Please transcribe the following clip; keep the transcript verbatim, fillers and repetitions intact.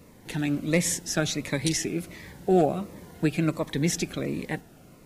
Becoming less socially cohesive, or we can look optimistically at